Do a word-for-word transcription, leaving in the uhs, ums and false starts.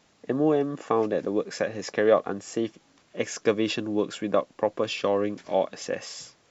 M O M found that the worksite has carried out unsafe excavation works without proper shoring or access